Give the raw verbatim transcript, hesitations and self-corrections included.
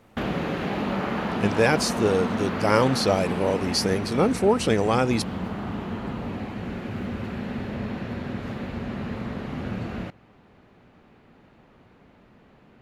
And that's the, the downside of all these things. And unfortunately, a lot of these